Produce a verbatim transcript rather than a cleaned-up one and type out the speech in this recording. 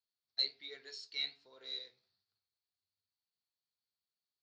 I P address scan for a